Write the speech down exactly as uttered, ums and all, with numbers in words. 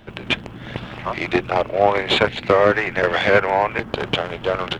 He did not want any sex authority. He never had wanted it. The Attorney General